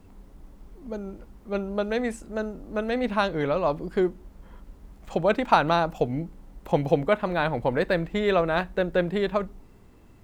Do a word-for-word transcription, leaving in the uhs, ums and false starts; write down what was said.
มันมันมันไม่มีมันมันไม่มีทางอื่นแล้วหรอคือผมว่าที่ผ่านมาผมผมผมก็ทำงานของผมได้เต็มที่แล้วนะเต็มเต็มที่เท่า